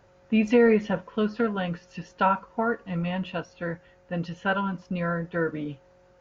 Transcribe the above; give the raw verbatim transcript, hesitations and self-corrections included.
These areas have closer links to Stockport and Manchester than to settlements nearer Derby.